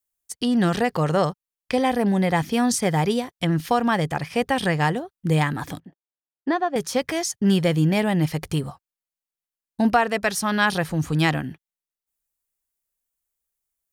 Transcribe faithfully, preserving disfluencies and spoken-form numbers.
y nos recordó que la remuneración se daría en forma de tarjetas regalo de Amazon. Nada de cheques ni de dinero en efectivo. Un par de personas refunfuñaron.